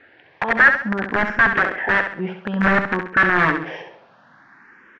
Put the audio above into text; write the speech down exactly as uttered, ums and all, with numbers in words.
Others would also get hurt with painful foot pains.